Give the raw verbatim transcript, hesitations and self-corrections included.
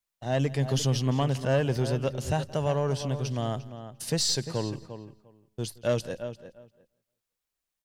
Það er líka einhver svona mannlegt eðli, þú veist, þetta, þetta var orðið svona eitthvað svona physical, þú veist, eða,